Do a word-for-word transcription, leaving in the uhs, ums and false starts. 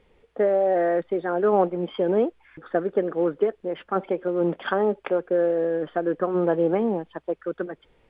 Euh, ces gens-là ont démissionné. Vous savez qu'il y a une grosse dette, mais je pense qu'il y a une crainte là, que ça le tombe dans les mains. Ça fait qu'automatiquement,